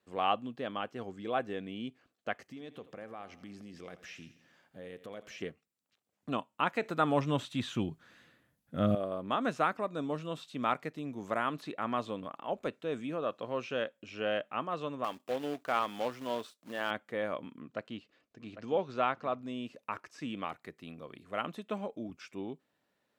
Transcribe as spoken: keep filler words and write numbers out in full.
zvládnutý a máte ho vyladený, tak tým je to pre váš biznis lepší. Je to lepšie. No, aké teda možnosti sú? Máme základné možnosti marketingu v rámci Amazonu. A opäť to je výhoda toho, že, že Amazon vám ponúka možnosť nejakého takých, takých dvoch základných akcií marketingových. V rámci toho účtu